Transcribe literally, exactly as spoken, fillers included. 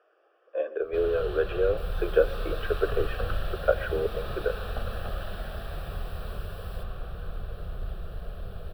And Amelia Reggio suggests the interpretation perpetual incubus.